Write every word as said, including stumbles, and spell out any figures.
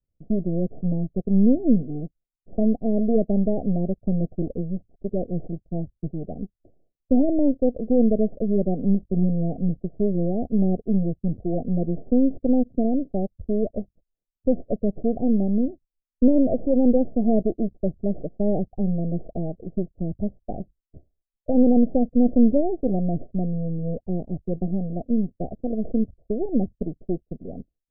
har då ett mått mindre som är ledande när det kommer till riktiga resultat i vården. Det här mönstret grundades redan nittonhundranittiofyra med inriktning på medicinska marknaden för postoperativ användning. Men sedan dess har det utvecklats för att användas av hudterapeuter. En av de sakerna som jag gillar mest med Miu Miu är att det behandlar inte själva symptomet för ditt hudproblem,